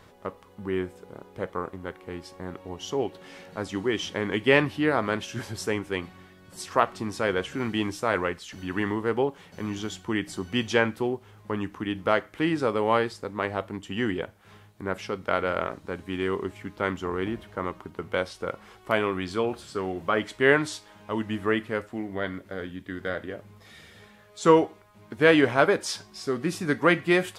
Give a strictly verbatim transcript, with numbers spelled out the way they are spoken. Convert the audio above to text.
up with uh, pepper in that case, and or salt, as you wish. And again, here I managed to do the same thing. It's trapped inside. That shouldn't be inside, right? It should be removable, and you just put it. So be gentle when you put it back, please. Otherwise, that might happen to you, yeah. And I've shot that uh, that video a few times already to come up with the best uh, final result. So by experience, I would be very careful when uh, you do that, yeah. So there you have it. So this is a great gift